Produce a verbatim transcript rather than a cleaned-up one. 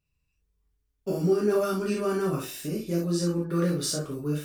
Omwana wa muliraanwa waffe yaguze buddole busatu obwe